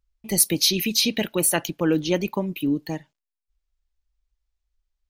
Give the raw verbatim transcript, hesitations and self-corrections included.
specifici per questa tipologia di computer.